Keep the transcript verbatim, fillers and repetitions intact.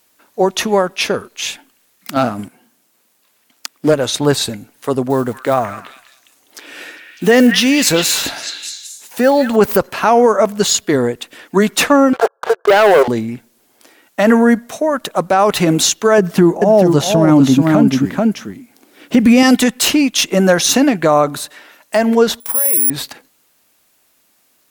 or to our church. Um, let us listen for the word of God. Then Jesus, filled with the power of the Spirit, returned to Galilee, and a report about him spread through all through the surrounding, all the surrounding country. country. He began to teach in their synagogues and was praised